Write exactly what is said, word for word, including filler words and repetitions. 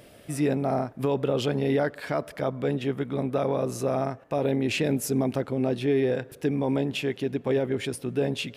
Wizję na wyobrażenie, jak chatka będzie wyglądała za parę miesięcy. Mam taką nadzieję w tym momencie, kiedy pojawią się studenci.